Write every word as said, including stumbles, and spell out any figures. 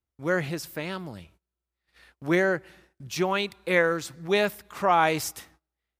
We're his family. We're joint heirs with Christ